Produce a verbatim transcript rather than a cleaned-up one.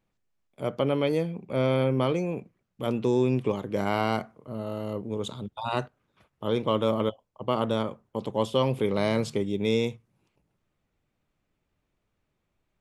Apa namanya, eee, maling bantuin keluarga, eee, ngurus anak, paling kalau ada ada apa, ada waktu kosong freelance kayak gini.